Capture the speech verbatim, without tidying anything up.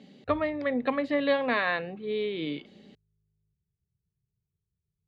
ก็ไม่มันก็ไม่ใช่เรื่องนั้นพี่